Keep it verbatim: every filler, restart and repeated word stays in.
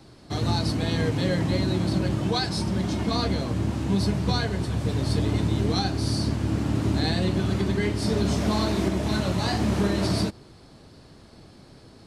Our last mayor, Mayor Daley, was on a quest to make Chicago the most environment-friendly city in the U S And if you look at the Great Seal of Chicago, you can find a Latin phrase